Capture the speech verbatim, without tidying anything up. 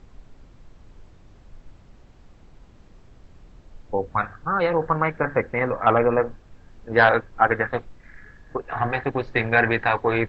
open, हाँ यार open mic कर सकते हैं, अलग अलग, या अगर जैसे कुछ- हमें से कुछ सिंगर भी था, कोई